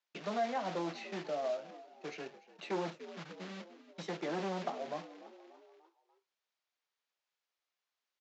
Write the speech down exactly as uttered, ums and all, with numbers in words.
东南亚都去的，就是去过一些别的这种岛吗？